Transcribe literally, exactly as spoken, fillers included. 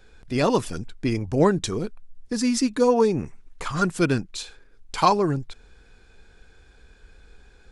The elephant, being born to it, is easygoing, confident, tolerant.